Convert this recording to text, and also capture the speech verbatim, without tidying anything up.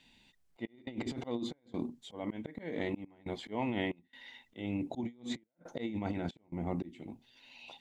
¿Qué- ¿En qué se traduce eso? Solamente que en imaginación, en, en curiosidad e imaginación, mejor dicho, ¿no?